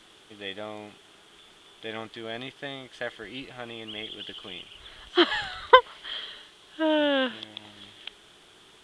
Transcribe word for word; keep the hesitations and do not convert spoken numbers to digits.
They don't they don't do anything except for eat honey and mate with the queen. um,